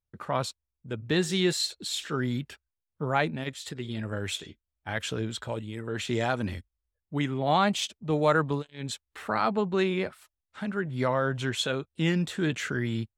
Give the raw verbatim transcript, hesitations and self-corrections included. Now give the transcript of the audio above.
across the busiest street right next to the university. Actually, it was called University Avenue. We launched the water balloons probably one hundred yards or so into a tree